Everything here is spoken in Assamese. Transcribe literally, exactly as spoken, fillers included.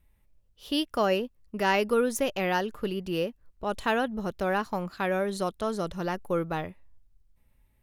সি কয় গাই গৰু যে এৰাল খুলি দিয়ে পথাৰত ভতৰা সংসাৰৰ যত জধলা কৰবাৰ